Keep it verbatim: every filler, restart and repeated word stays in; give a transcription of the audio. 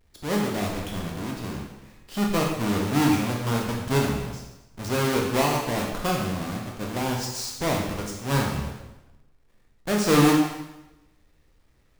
splendid opportunity to keep up the illusion of my beginnings, as though it brought that Carmine at the last spark of its glamour. And so